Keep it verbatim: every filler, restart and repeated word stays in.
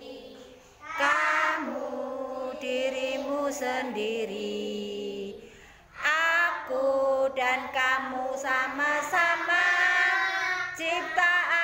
Kamu dirimu sendiri, aku dan kamu sama-sama ciptaan